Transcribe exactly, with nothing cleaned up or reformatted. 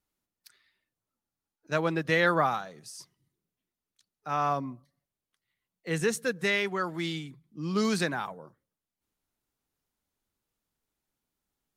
that when the day arrives, um, is this the day where we lose an hour?